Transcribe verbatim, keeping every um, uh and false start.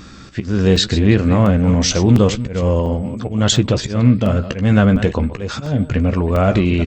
difícil de describir, ¿no?, en unos segundos, pero una situación tremendamente compleja, en primer lugar, y